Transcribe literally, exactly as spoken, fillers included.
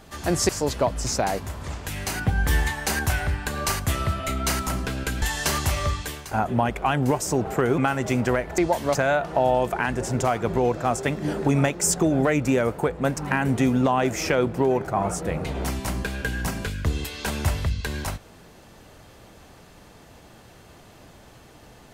and see what Cecil's got to say. Uh, Mike, I'm Russell Prue, Managing Director of Anderton Tiger Broadcasting. We make school radio equipment and do live show broadcasting.